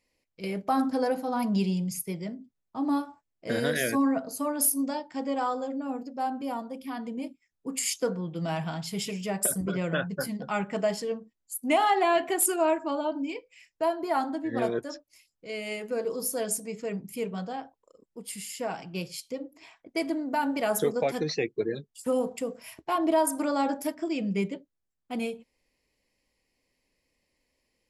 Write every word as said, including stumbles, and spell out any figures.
E, bankalara falan gireyim istedim. Ama Aha, e, evet. sonra sonrasında kader ağlarını ördü. Ben bir anda kendimi uçuşta buldum Erhan. Şaşıracaksın biliyorum. Bütün arkadaşlarım ne alakası var falan diye. Ben bir anda bir baktım. Evet. E, böyle uluslararası bir fir- firmada uçuşa geçtim. Dedim ben biraz Çok burada farklı bir tak sektör ya. çok çok ben biraz buralarda takılayım dedim. Hani